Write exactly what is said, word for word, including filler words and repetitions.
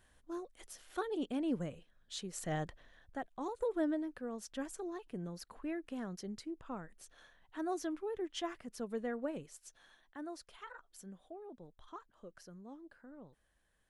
"Well, it's funny anyway," she said, "that all the women and girls dress alike in those queer gowns in two parts, and those embroidered jackets over their waists, and those caps and horrible pot hooks and long curls."